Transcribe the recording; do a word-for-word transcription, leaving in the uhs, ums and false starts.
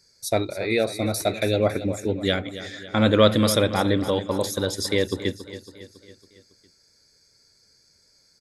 اسهل ايه اصلا اسهل حاجه الواحد المفروض يعني. انا دلوقتي مثلا اتعلمت او خلصت الاساسيات وكده.